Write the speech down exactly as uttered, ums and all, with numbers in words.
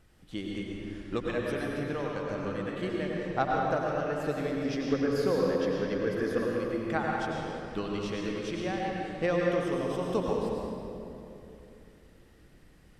Chiedi. L'operazione antidroga Talloni d'Achille ha portato all'arresto di venticinque persone, cinque di queste sono finite in carcere, dodici ai domiciliari e otto sono sottoposti